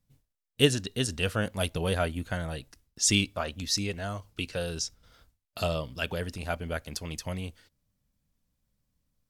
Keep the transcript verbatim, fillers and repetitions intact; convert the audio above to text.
it's it's different, like the way how you kind of like see like you see it now, because um like with everything happened back in twenty twenty,